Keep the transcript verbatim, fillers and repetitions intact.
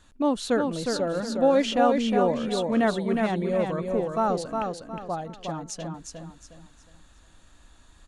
Most certainly, Most certainly sir. sir. Boy shall Boy be shall yours, yours whenever you whenever hand me over a cool thousand, thousand, replied Johnson. Johnson.